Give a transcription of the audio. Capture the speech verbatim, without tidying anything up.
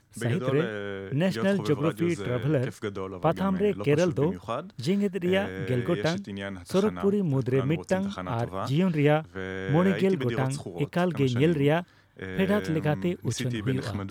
ᱥᱟᱹᱦᱤᱛ ᱨᱮ national geography traveller ᱯᱟᱛᱷᱟᱢ ᱨᱮ ᱠᱮᱨᱚᱞ ᱫᱚ ᱡᱮᱜᱮᱫ ᱨᱮᱭᱟᱜ ᱜᱮᱞ ᱜᱚᱴᱟᱝ ᱥᱚᱨᱚᱜᱽᱯᱩᱨᱤ ᱢᱩᱫᱽᱨᱮ ᱢᱤᱫᱴᱟᱝ ᱟᱨ ᱡᱤᱭᱚᱱ ᱨᱮᱭᱟᱜ ᱢᱚᱬᱮ ᱜᱮᱞ ᱜᱚᱴᱟᱝ ᱮᱠᱟᱞ ᱜᱮ ᱧᱮᱞ ᱨᱮᱭᱟᱜ ᱯᱷᱮᱰᱟᱛ ᱞᱮᱠᱟᱛᱮ ᱩᱪᱷᱟᱹᱱ ᱦᱩᱭᱩᱜᱼᱟ ᱾